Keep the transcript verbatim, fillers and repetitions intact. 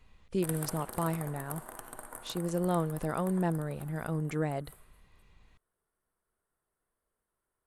Stephen was not by her now. She was alone with her own memory and her own dread.